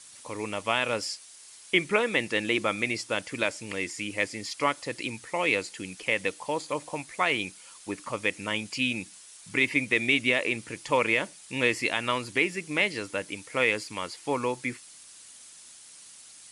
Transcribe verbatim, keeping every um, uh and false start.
coronavirus. Employment and Labour Minister Thulas Nxesi has instructed employers to incur the cost of complying with COVID nineteen. Briefing the media in Pretoria, Nxesi announced basic measures that employers must follow before